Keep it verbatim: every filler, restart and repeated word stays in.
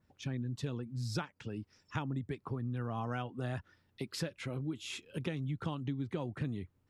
blockchain and tell exactly how many Bitcoin there are out there, et cetera, which, again, you can't do with gold, can you?